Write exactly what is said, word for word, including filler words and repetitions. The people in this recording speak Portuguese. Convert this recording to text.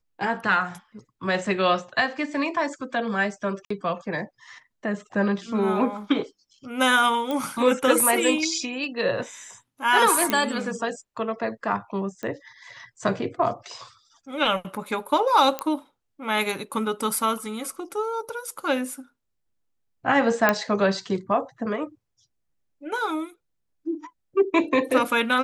Ah, tá. Mas você gosta. É porque você nem tá escutando mais tanto K-pop, né? Tá escutando, tipo, Não, não, eu tô músicas mais sim. antigas. Ah, Ah, não, verdade, você sim. só es- quando eu pego o carro com você, só K-pop. Não, porque eu coloco. Mas quando eu tô sozinha, eu escuto outras coisas. Ah, e você acha que eu gosto de K-pop também? Não, só foi na